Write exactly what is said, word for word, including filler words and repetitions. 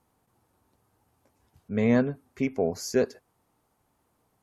Man, people sit